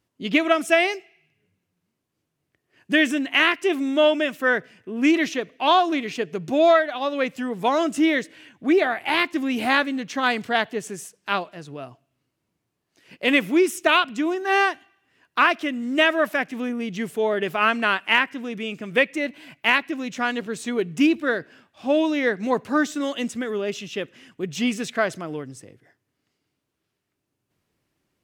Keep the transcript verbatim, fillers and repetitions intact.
You get what I'm saying? There's an active moment for leadership, all leadership, the board, all the way through volunteers. We are actively having to try and practice this out as well. And if we stop doing that, I can never effectively lead you forward if I'm not actively being convicted, actively trying to pursue a deeper, holier, more personal, intimate relationship with Jesus Christ, my Lord and Savior.